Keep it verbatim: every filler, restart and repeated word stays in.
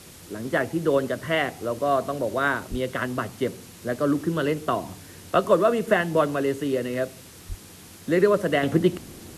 หลังจากที่โดนกระแทกแล้วก็ต้องบอกว่ามีอาการบาดเจ็บแล้วก็ลุกขึ้นมาเล่นต่อปรากฏว่ามีแฟนบอลมาเลเซียนะครับเรียกได้ว่าแสดงพฤติกรรม